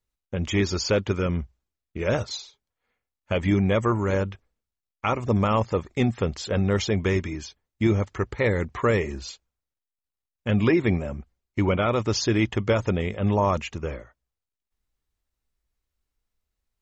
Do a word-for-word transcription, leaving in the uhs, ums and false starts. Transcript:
And Jesus said to them, Yes. Have you never read, Out of the mouth of infants and nursing babies you have prepared praise? And leaving them, he went out of the city to Bethany and lodged there.